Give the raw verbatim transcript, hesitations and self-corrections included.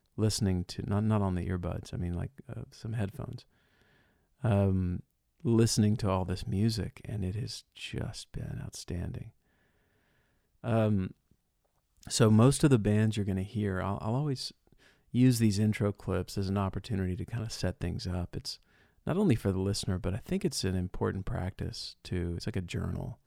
listening to, not not on the earbuds, I mean like uh, some headphones, um, listening to all this music, and it has just been outstanding. Um, so most of the bands you're going to hear, I'll, I'll always use these intro clips as an opportunity to kind of set things up. It's not only for the listener, but I think it's an important practice to, it's like a journal.